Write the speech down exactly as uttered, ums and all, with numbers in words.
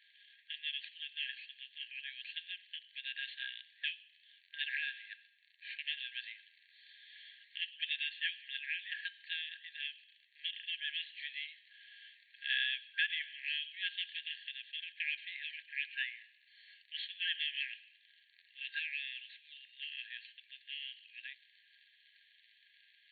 أن رسول الله صلى الله عليه وسلم أقبل ناس يوم من العالية من المدينة أقبل ناس يوم من العالية حتى إذا مر بمسجد بني معاوية فدخل فركع فيه ركعتين وصلينا معه ودعا رسول الله صلى الله عليه وسلم